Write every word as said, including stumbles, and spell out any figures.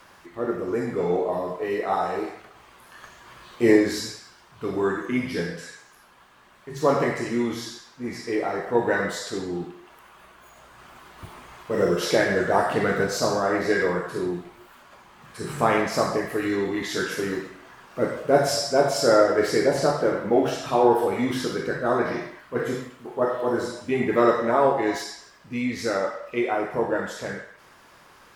Part of the lingo of A I is the word agent. It's one thing to use these A I programs to whatever, scan your document and summarize it, or to to find something for you, research for you. But that's that's uh, they say that's not the most powerful use of the technology. What you what what is being developed now is these uh, A I programs can